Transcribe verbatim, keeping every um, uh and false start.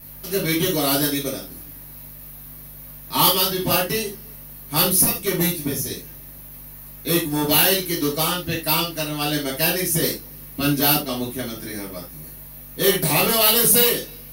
बेटे को राजा नहीं बनाते। आम आदमी पार्टी हम सब के बीच में से एक मोबाइल की दुकान पे काम करने वाले मैकेनिक से पंजाब का मुख्यमंत्री करवाती है, एक ढाबे वाले से